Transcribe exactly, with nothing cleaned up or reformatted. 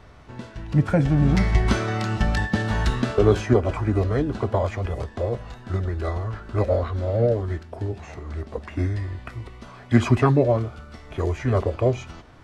Maîtresse de maison. Elle assure dans tous les domaines, la préparation des repas, le ménage, le rangement, les courses, les papiers et tout. Et le soutien moral, qui a aussi une importance